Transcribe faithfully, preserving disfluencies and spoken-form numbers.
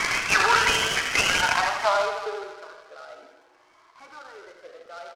You will leave the advertised